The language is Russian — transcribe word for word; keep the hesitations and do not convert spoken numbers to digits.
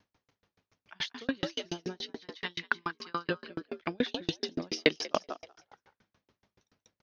А что, если назначить начальником отдела легкой промышленности Новосельцева?